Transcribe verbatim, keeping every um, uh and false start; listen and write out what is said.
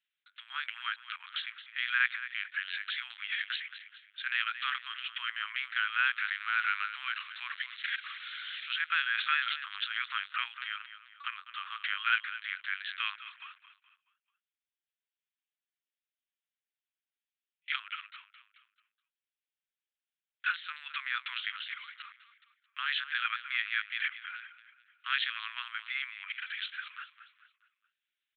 Vain luettavaksi, ei lääketieteelliseksi ohjeeksi. Sen ei ole tarkoitus toimia minkään lääkärin määräämän hoidon korvikkeena. Jos epäilee sairastavansa jotain tautia, kannattaa hakea lääketieteellistä apua. Johdanto. Tässä muutamia tosiasioita. Naiset elävät miehiä pidempään. Naisilla on vahvempi immuunijärjestelmä.